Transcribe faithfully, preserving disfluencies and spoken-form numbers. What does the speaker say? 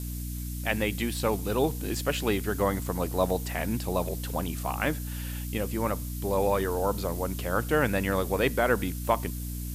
and they do so little, especially if you're going from like level ten to level twenty-five. You know, if you want to blow all your orbs on one character, and then you're like, well, they better be fucking